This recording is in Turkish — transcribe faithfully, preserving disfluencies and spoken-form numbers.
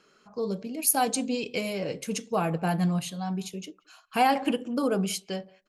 olabilir. Sadece bir, eee, çocuk vardı, benden hoşlanan bir çocuk. Hayal kırıklığına uğramıştı.